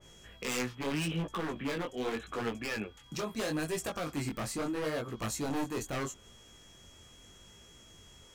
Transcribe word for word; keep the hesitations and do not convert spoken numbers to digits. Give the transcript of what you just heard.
¿Es de origen colombiano o es colombiano? John P., además de esta participación de agrupaciones de Estados